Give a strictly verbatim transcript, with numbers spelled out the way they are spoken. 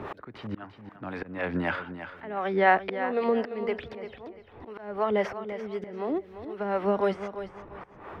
quotidien dans les années à venir? Alors, il y a énormément d'applications. On va avoir la santé, évidemment. On va avoir aussi